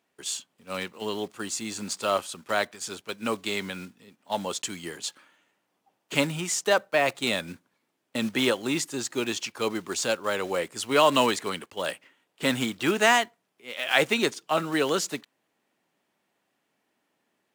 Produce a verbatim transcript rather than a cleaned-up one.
You know, a little preseason stuff, some practices, but no game in, in almost two years. Can he step back in and be at least as good as Jacoby Brissett right away? Because we all know he's going to play. Can he do that? I think it's unrealistic.